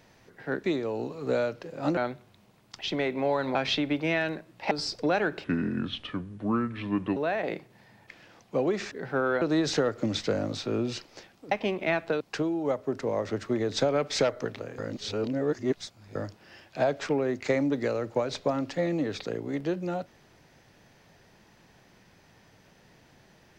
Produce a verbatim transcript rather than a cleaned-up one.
Her feel that um, she made more and more. She began letter keys to bridge the delay. Well, we her under these circumstances, checking at the two repertoires which we had set up separately, and actually came together quite spontaneously. We did not.